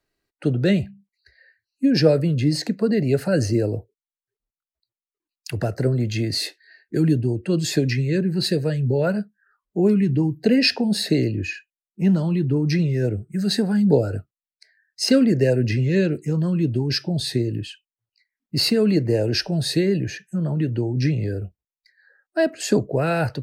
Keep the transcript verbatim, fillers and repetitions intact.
Tudo bem? E o jovem disse que poderia fazê-lo. O patrão lhe disse: eu lhe dou todo o seu dinheiro e você vai embora, ou eu lhe dou três conselhos e não lhe dou o dinheiro e você vai embora. Se eu lhe der o dinheiro, eu não lhe dou os conselhos. E se eu lhe der os conselhos, eu não lhe dou o dinheiro. Vai para o seu quarto,